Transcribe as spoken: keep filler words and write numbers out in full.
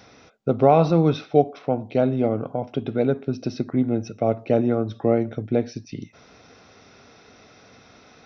The browser was forked from Galeon after developers' disagreements about Galeon's growing complexity.